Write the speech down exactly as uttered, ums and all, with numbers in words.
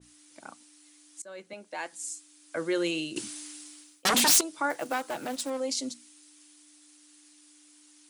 go. So I think that's a really interesting part about that mentor relationship.